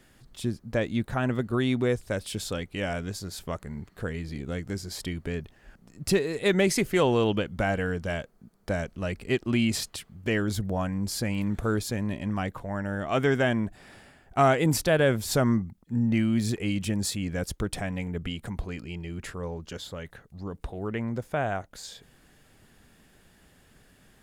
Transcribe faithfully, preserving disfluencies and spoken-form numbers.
just, that you kind of agree with, that's just like, yeah, this is fucking crazy. Like, this is stupid. To, it makes you feel a little bit better that, that like, at least there's one sane person in my corner, other than uh, instead of some news agency that's pretending to be completely neutral, just like reporting the facts.